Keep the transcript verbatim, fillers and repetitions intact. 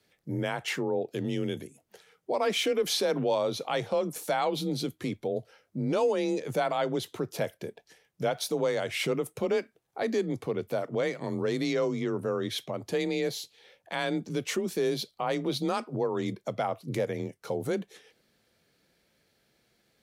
natural immunity. What I should have said was I hugged thousands of people knowing that I was protected. That's the way I should have put it. I didn't put it that way. On radio, you're very spontaneous. And the truth is, I was not worried about getting COVID.